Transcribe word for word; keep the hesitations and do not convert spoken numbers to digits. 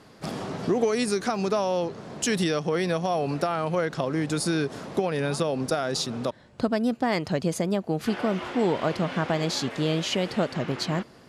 如果一直看不到具体的回应的话，我们当然会考虑，就是过年的時候我們再來行動。台北夜班台鐵新一股非關鋪，愛托下班嘅時間，衰退台北車。